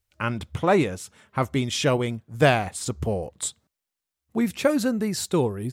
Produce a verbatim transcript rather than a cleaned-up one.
and players have been showing their support. We've chosen these stories